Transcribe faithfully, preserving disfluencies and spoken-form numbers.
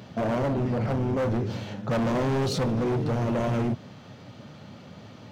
آل محمد كما صليت على